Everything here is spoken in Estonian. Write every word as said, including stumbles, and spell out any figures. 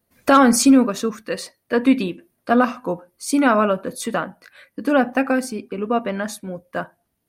Ta on sinuga suhtes, ta tüdib, ta lahkub, sina valutad südant, ta tuleb tagasi ja lubab ennast muuta.